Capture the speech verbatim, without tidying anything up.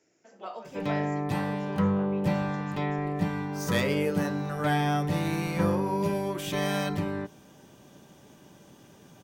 Sailing around the ocean.